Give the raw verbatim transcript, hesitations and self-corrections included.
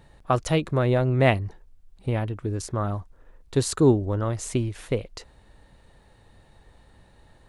I'll take my young men," he added with a smile, "to school when I see fit."